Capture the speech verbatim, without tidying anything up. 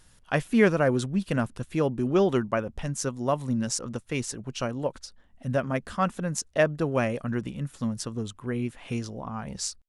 I fear that I was weak enough to feel bewildered by the pensive loveliness of the face at which I looked, and that my confidence ebbed away under the influence of those grave hazel eyes.